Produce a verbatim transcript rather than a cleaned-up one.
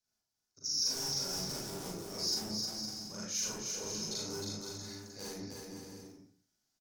At the same time, my short, short,